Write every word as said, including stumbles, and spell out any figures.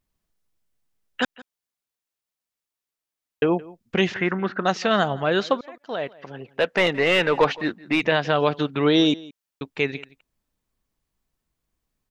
Eu prefiro música nacional, mas eu sou bem eclético, velho. Dependendo, eu gosto de, de internacional, eu gosto do Drake, do Kendrick.